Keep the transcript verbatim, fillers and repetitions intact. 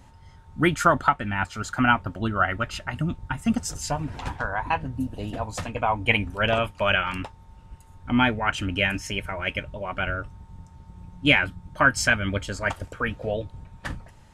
Retro Puppet Masters coming out the Blu-ray, which I don't, I think it's somewhere. I had the D V D I was thinking about getting rid of, but, um, I might watch them again, see if I like it a lot better. Yeah, part seven, which is like the prequel.